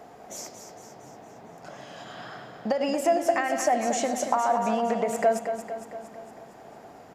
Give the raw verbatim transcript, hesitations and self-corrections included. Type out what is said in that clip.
The reasons and solutions are being discussed.